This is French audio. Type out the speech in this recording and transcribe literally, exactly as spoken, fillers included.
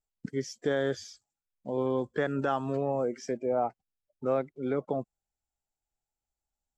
tristesse, aux peines d'amour, et cetera. Donc, le